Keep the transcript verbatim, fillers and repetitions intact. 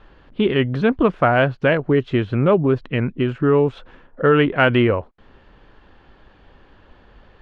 He exemplifies that which is noblest in Israel's early ideal.